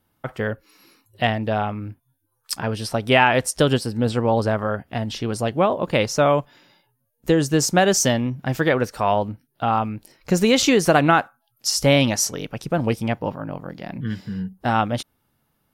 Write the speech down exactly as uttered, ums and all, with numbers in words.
doctor. And um, I was just like, yeah, it's still just as miserable as ever. And she was like, well, okay, so there's this medicine. I forget what it's called. Um, because the issue is that I'm not staying asleep. I keep on waking up over and over again. Mm-hmm. Um, and she,